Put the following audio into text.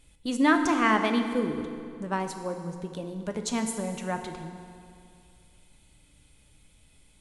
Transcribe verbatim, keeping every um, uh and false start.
He's not to have any food, the Vice Warden was beginning, but the Chancellor interrupted him.